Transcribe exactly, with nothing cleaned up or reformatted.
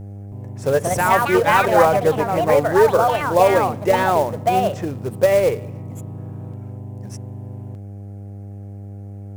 So that Southview Avenue out here became a river flowing down into the bay.